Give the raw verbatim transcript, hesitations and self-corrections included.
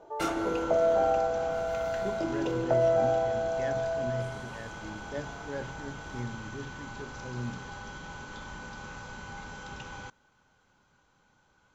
Book reservation in Gasconade at the best restaurant in the District of Columbia.